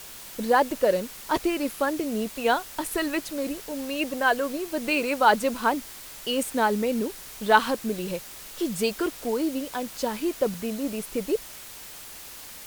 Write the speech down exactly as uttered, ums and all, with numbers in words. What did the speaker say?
ਰੱਦ ਕਰਨ ਅਤੇ ਰਿਫੰਡ ਨੀਤੀਆਂ ਅਸਲ ਵਿੱਚ ਮੇਰੀ ਉਮੀਦ ਨਾਲੋਂ ਵੀ ਵਧੇਰੇ ਵਾਜਬ ਹਨ। ਇਸ ਨਾਲ ਮੈਨੂੰ ਰਾਹਤ ਮਿਲੀ ਹੈ ਕੀ ਜੇਕਰ ਕੋਈ ਵੀ ਅਣਚਾਹੀ ਤਬਦੀਲੀ ਦੀ ਸਥਿਤੀ